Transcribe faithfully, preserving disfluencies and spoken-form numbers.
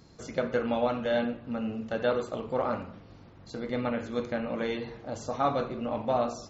sikap dermawan dan mentadarus Al-Quran, sebagaimana disebutkan oleh sahabat Ibnu Abbas